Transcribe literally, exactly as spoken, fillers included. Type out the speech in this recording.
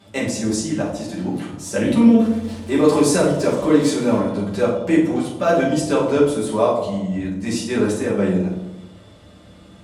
M C aussi, l'artiste du groupe. Salut tout le monde. Et votre serviteur collectionneur, le docteur Pépouze, pas de Mister Dub ce soir, qui a décidé de rester à Bayonne.